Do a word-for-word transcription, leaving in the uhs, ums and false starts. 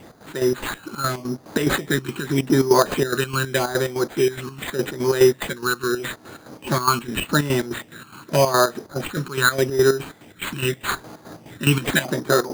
space, um, basically because we do our share of inland diving, which is researching lakes and rivers, ponds and streams, are, are simply alligators, snakes, and even snapping turtles.